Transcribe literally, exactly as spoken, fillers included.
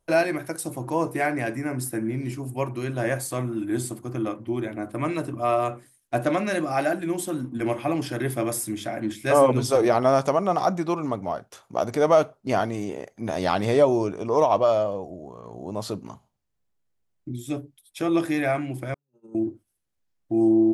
الاهلي محتاج صفقات يعني، ادينا مستنيين نشوف برضو ايه اللي هيحصل، ايه الصفقات اللي هتدور يعني. اتمنى تبقى اتمنى نبقى على الاقل نوصل لمرحله مشرفه، بس مش ع- مش اه لازم بالظبط، نوصل. يعني انا اتمنى نعدي دور المجموعات، بعد كده بقى يعني، يعني هي والقرعه بقى و- ونصيبنا. بالظبط، ان شاء الله خير يا عم، فاهم. و...